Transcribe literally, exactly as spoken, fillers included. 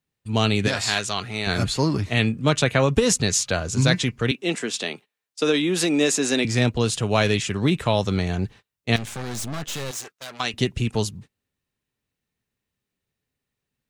money that yes. it has on hand. Absolutely. And much like how a business does. It's mm-hmm. actually pretty interesting. So they're using this as an example as to why they should recall the man. And for as much as that might get people's